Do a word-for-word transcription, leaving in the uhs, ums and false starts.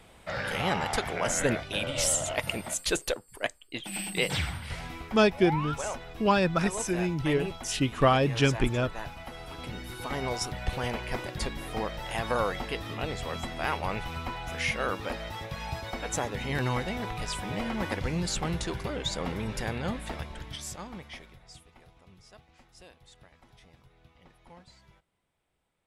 Damn, that took less than eighty seconds just to wreck his shit. My goodness, well, why am I, I sitting that. here? I she cried, jumping up. That fucking finals of Planet Cup that took forever. You get money's worth of that one, for sure, but that's neither here nor there, because for now, I gotta bring this one to a close. So in the meantime, though, if you liked what you saw, make sure you give this video a thumbs up, subscribe to the channel, and of course,